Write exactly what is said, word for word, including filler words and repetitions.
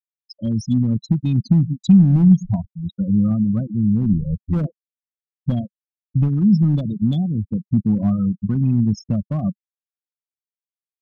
as, you know, two, two, two news talkers that were on the right-wing radio, yeah. that the reason that it matters that people are bringing this stuff up